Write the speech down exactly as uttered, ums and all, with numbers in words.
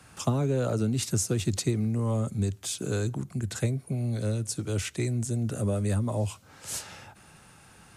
Frage, also nicht, dass solche Themen nur mit äh, guten Getränken äh, zu überstehen sind, aber wir haben auch